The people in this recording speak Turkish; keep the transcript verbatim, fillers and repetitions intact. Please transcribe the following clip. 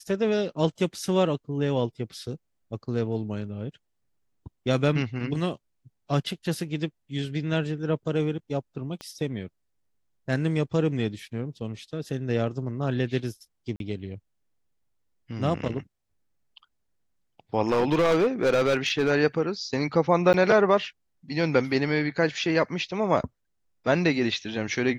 sitede ve altyapısı var, akıllı ev altyapısı. Akıllı ev olmaya dair. Ya Hı ben hı. bunu açıkçası gidip yüz binlerce lira para verip yaptırmak istemiyorum. Kendim yaparım diye düşünüyorum sonuçta. Senin de yardımınla hallederiz gibi geliyor. Ne Hmm. yapalım? Vallahi olur abi. Beraber bir şeyler yaparız. Senin kafanda neler var? Biliyorsun ben benim eve birkaç bir şey yapmıştım ama ben de geliştireceğim. Şöyle